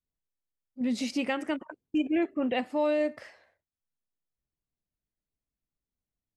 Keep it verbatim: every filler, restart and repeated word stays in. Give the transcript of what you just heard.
Wünsche ich dir ganz, ganz viel Glück und Erfolg.